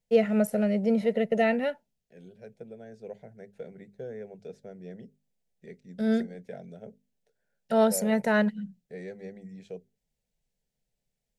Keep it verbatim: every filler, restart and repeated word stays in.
سياحة مثلا، اديني فكرة كده عنها. الحتة اللي أنا عايز أروحها هناك في أمريكا هي منطقة اسمها ميامي. دي أكيد امم. سمعتي عنها. اه، سمعت عنها. فهي ميامي دي شط